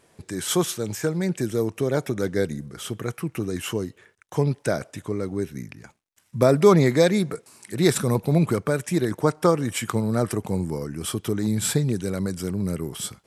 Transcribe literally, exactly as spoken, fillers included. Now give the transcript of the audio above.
sostanzialmente esautorato da Garib, soprattutto dai suoi contatti con la guerriglia. Baldoni e Garib riescono comunque a partire il quattordici con un altro convoglio, sotto le insegne della Mezzaluna Rossa.